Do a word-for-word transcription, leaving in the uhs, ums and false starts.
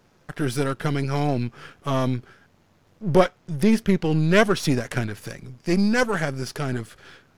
doctors that are coming home. Um, but these people never see that kind of thing. They never have this kind of